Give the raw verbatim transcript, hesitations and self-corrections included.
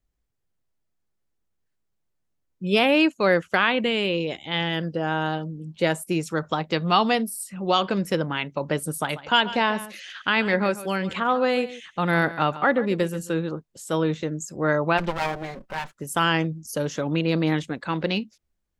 Yay for Friday and um, just these reflective moments. Welcome to the Mindful Business Life podcast. podcast. I'm your host, Lauren Calloway, owner of R W Business Solutions. We're a web development, graphic design, social media management company.